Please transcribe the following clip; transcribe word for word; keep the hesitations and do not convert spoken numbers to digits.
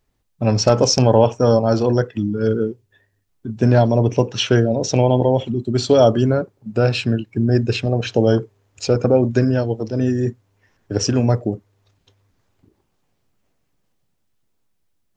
انا من ساعه اصلا ما روحت، انا عايز اقول لك ال- الدنيا عماله بتلطش فيا. انا اصلا وانا مروح الاتوبيس وقع بينا دهش من كميه دشمله مش طبيعيه. ساعتها بقى والدنيا واخداني ايه، غسيل ومكوى.